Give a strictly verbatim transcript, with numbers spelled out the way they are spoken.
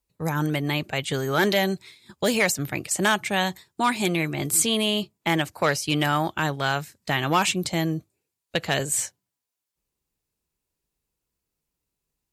Around Midnight by Julie London. We'll hear some Frank Sinatra, more Henry Mancini, and of course, you know, I love Dinah Washington because